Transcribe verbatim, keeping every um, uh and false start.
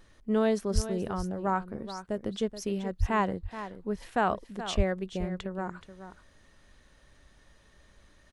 Noiselessly on the rockers that the gypsy had patted with felt, the chair began to rock.